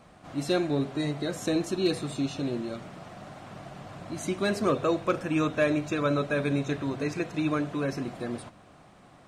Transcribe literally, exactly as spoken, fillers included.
इसे हम बोलते हैं क्या, सेंसरी एसोसिएशन एरिया। इस सीक्वेंस में होता है, ऊपर थ्री होता है, नीचे वन होता है, फिर नीचे टू होता है, इसलिए थ्री वन टू ऐसे लिखते हैं हम इसको।